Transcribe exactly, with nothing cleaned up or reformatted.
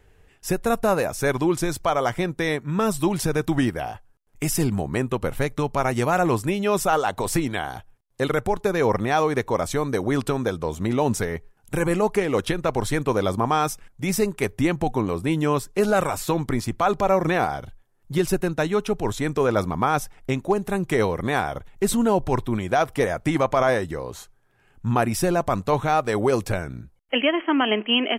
Se trata de hacer dulces para la gente más dulce de tu vida. Es el momento perfecto para llevar a los niños a la cocina. El reporte de horneado y decoración de Wilton del dos mil once reveló que el ochenta por ciento de las mamás dicen que tiempo con los niños es la razón principal para hornear. Y el setenta y ocho por ciento de las mamás encuentran que hornear es una oportunidad creativa para ellos. Marisela Pantoja de Wilton. El Día de San Valentín es